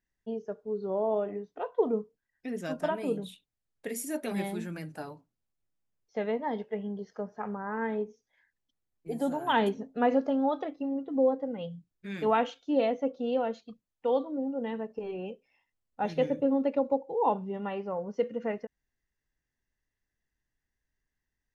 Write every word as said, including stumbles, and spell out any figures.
para os olhos, para tudo. Tipo, para tudo. Exatamente. Precisa ter um É, refúgio mental. isso é verdade, pra gente descansar mais e tudo Exato. mais. Mas eu tenho outra aqui muito boa também. Eu Hum, acho que essa aqui, eu acho que todo mundo, né, vai querer. Eu acho que essa uhum. pergunta aqui é um pouco óbvia, mas, ó, você prefere ter